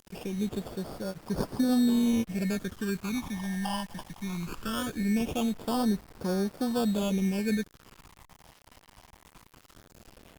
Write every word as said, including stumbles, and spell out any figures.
следите с текстурами, града текстури пари се занимава с такива неща и не само това, ами толкова да не може да